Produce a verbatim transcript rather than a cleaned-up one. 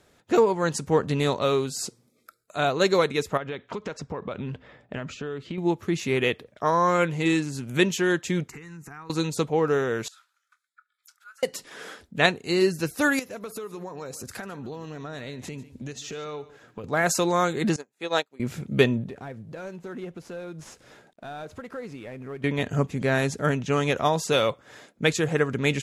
go over and support Daniil O's uh, Lego Ideas project. Click that support button, and I'm sure he will appreciate it on his venture to ten thousand supporters. That's it. That is the thirtieth episode of the Want List. It's kind of blowing my mind. I didn't think this show would last so long. It doesn't feel like we've been, I've done thirty episodes. Uh, it's pretty crazy. I enjoy doing it. Hope you guys are enjoying it also. Make sure to head over to major